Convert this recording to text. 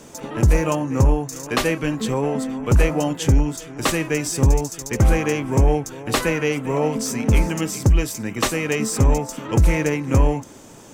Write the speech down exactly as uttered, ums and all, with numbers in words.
And they don't know that they've been chose, but they won't choose to save they soul. They play they role and stay they road. See, ignorance is bliss, niggas say they so. Okay, they know